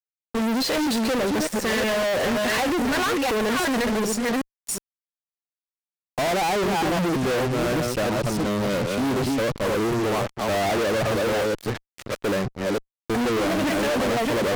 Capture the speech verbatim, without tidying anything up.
مفيش اي مشكله، بس انت حاجز ملعب ولا لسه؟ اه لا عادي ممكن لسه مثلا في لسه وقت طويل وعلي على الكلام يعني